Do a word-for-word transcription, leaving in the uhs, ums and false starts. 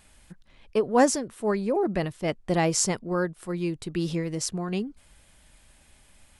It wasn't for your benefit that I sent word for you to be here this morning.